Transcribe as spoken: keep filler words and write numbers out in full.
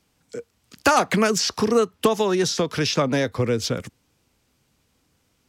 Tak, no, skrótowo jest to określane jako rezerwa.